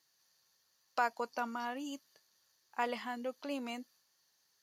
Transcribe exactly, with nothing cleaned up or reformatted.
Paco Tamarit, Alejandro Climent.